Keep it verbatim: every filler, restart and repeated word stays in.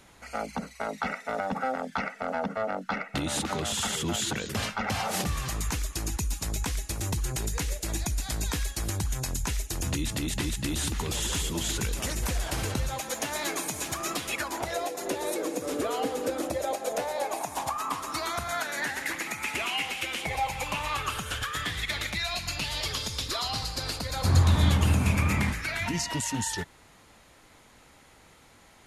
Disko susret. Dis, dis, dis, disko susret. Disko susret.